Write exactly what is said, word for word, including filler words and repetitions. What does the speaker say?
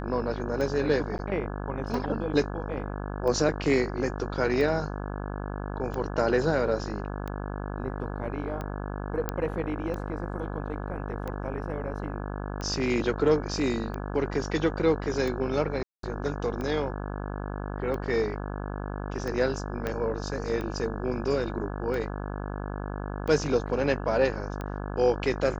No, Nacional es el F. E, con el segundo el le, E. O sea que le tocaría con Fortaleza de Brasil. Le tocaría... Pre- ¿Preferirías que ese fuera el contrincante, Fortaleza de Brasil? Sí, yo creo que sí, porque es que yo creo que según la organización del torneo, creo que, que sería el mejor, el segundo del grupo E. Pues si los ponen en parejas. O qué tal